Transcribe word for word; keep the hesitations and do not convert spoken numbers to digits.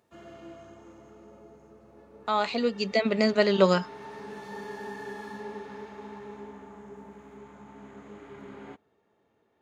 آه، حلو جدًا بالنسبة للغة.